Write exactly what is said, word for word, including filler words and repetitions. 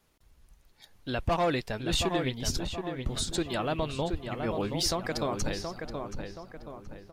La parole est à Monsieur le ministre, pour soutenir l'amendement numéro huit cent quatre-vingt-treize.